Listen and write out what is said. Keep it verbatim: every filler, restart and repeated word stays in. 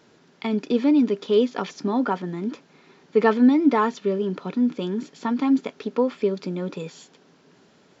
And even in the case of small government, the government does really important things sometimes that people fail to notice.